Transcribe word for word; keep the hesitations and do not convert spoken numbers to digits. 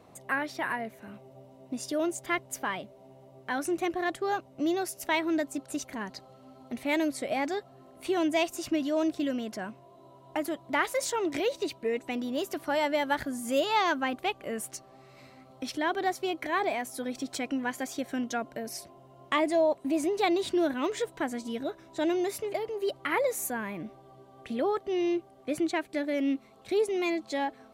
Arche Alpha. Missionstag zwei. Außentemperatur minus zweihundertsiebzig Grad. Entfernung zur Erde vierundsechzig Millionen Kilometer. Also das ist schon richtig blöd, wenn die nächste Feuerwehrwache sehr weit weg ist. Ich glaube, dass wir gerade erst so richtig checken, was das hier für ein Job ist. Also, wir sind ja nicht nur Raumschiffpassagiere, sondern müssen irgendwie alles sein. Piloten, Wissenschaftlerinnen, Krisenmanager